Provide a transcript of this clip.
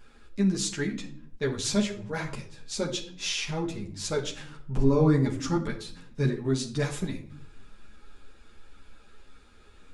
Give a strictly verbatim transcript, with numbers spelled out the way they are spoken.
In the street, there was such racket, such shouting, such blowing of trumpets that it was deafening.